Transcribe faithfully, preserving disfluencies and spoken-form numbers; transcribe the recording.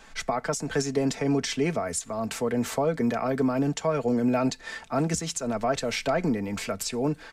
Sparkassenpräsident Helmut Schleweis warnt vor den Folgen der allgemeinen Teuerung im Land. Angesichts einer weiter steigenden Inflation